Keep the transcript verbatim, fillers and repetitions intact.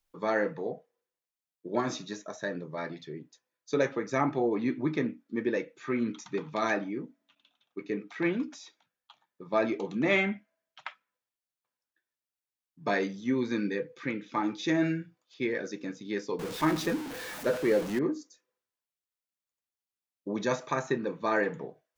variable once you just assign the value to it. So like for example, you we can maybe like print the value. We can print the value of name by using the print function here, as you can see here. So the function that we have used, we just pass in the variable